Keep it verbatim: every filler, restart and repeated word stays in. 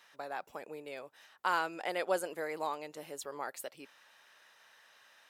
By that point, we knew. Um, and it wasn't very long into his remarks that he